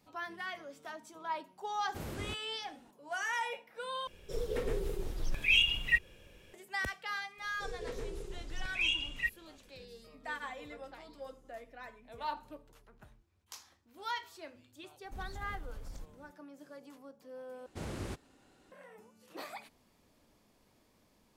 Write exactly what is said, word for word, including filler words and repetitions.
Понравилось, ставьте лайкосы! Лайку! На канал, на наш инстаграм, ссылочкой. Да, или вот тут вот на экране. В общем, если тебе понравилось, ко мне заходи вот...